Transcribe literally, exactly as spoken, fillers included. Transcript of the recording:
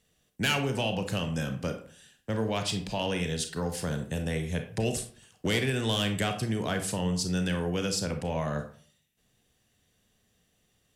Now we've all become them. But I remember watching Paulie and his girlfriend, and they had both waited in line, got their new iPhones, and then they were with us at a bar.